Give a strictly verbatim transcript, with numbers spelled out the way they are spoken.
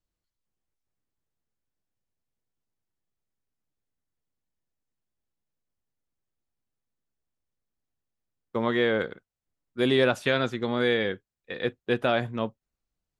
Como que de liberación, así como de, "E- esta vez no